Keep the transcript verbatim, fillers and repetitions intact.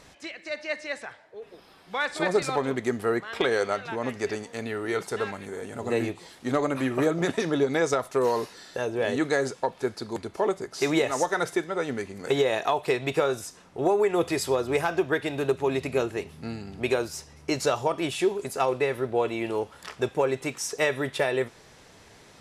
Yes, yes, sir. Oh, oh. So once it's going to become very clear that you are not getting any real set of money there. You're not going to be, you're not going to be real millionaires after all. That's right. You guys opted to go to politics. Yes. Now, what kind of statement are you making there? Yeah, okay, because what we noticed was we had to break into the political thing. Mm. Because it's a hot issue. It's out there, everybody, you know, the politics, every child, every